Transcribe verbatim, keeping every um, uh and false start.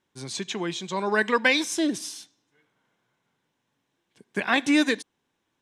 in situations on a regular basis. The idea that